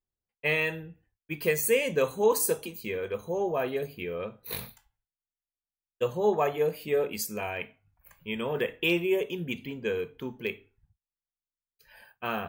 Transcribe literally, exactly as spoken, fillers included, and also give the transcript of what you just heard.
And we can say the whole circuit here, the whole wire here, the whole wire here is like, you know, the area in between the two plates. Uh,